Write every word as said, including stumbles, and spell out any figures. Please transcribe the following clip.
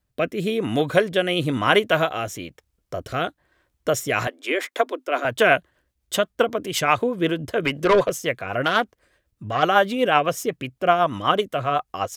पतिः मुघल् जनैः मारितः आसीत्, तथा तस्याः ज्येष्ठपुत्रः च छत्रपतिशाहुविरुद्धविद्रोहस्य कारणात् बालाजीरावस्य पित्रा मारितः आसीत्।